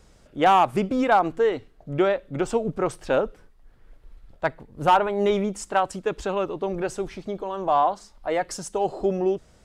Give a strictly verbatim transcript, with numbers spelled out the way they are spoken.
já vybírám ty, kdo, je, kdo jsou uprostřed, tak zároveň nejvíc ztrácíte přehled o tom, kde jsou všichni kolem vás a jak se z toho chumlu